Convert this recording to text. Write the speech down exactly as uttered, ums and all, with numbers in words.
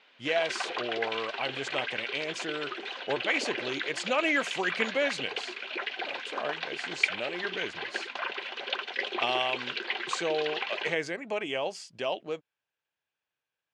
yes, or I'm just not going to answer, or basically, it's none of your freaking business. I'm sorry, it's just none of your business. Um, so, has anybody else dealt with